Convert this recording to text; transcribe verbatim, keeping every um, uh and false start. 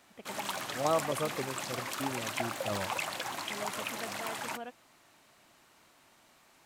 انت كده عارف. اه اتبسطت بس شاركتيني اكيد طبعا. خلاص كده بقى اشوفك